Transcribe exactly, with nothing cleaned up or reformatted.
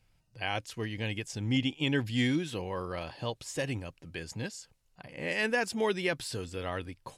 That's where you're going to get some meaty interviews or uh, help setting up the business. And that's more the episodes that are the